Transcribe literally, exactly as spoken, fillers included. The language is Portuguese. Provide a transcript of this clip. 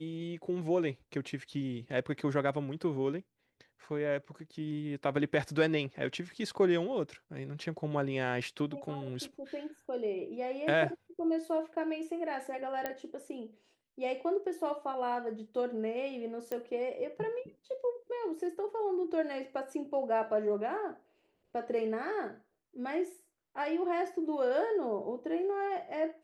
E com o vôlei, que eu tive que. A época que eu jogava muito vôlei, foi a época que eu tava ali perto do Enem. Aí eu tive que escolher um ou outro. Aí não tinha como alinhar estudo com. es- Tipo, tem que escolher. E aí É, começou a ficar meio sem graça. E a galera, tipo assim. E aí, quando o pessoal falava de torneio e não sei o quê, eu, pra mim, tipo, meu, vocês estão falando de um torneio pra se empolgar pra jogar, pra treinar, mas aí o resto do ano, o treino é, é